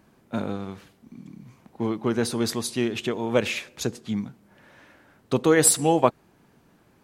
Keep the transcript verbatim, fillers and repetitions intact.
kvůli té souvislosti ještě o verš předtím. Toto je smlouva,